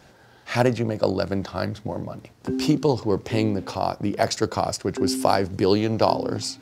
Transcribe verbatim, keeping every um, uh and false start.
How did you make eleven times more money? The people who are paying the, co the extra cost, which was five billion dollars,